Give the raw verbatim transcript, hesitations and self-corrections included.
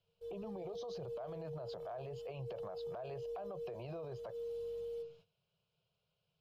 En numerosos certámenes nacionales e internacionales han obtenido destacados